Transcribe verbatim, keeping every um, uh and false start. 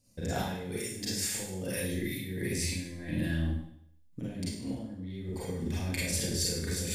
evaluate as full as your ear is hearing right now. But I didn't want to re-record the podcast episode because I